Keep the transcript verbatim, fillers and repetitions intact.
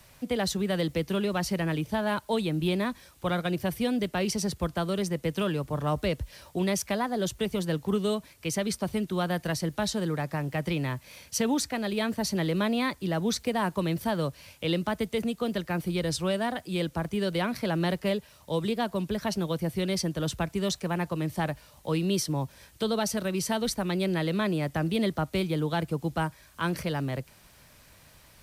La subida del petróleo va a ser analizada hoy en Viena por la Organización de Países Exportadores de Petróleo, por la OPEP. Una escalada en los precios del crudo que se ha visto acentuada tras el paso del huracán Katrina. Se buscan alianzas en Alemania y la búsqueda ha comenzado. El empate técnico entre el canciller Schröder y el partido de Angela Merkel obliga a complejas negociaciones entre los partidos que van a comenzar hoy mismo. Todo va a ser revisado esta mañana en Alemania, también el papel y el lugar que ocupa Angela Merkel.